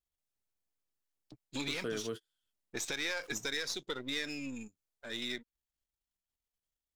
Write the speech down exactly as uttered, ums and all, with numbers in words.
Muy bien, pues, pues estaría estaría súper bien ahí